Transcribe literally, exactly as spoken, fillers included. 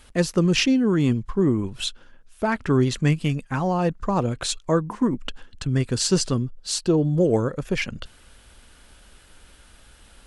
As the machinery improves, factories making allied products are grouped to make a system still more efficient.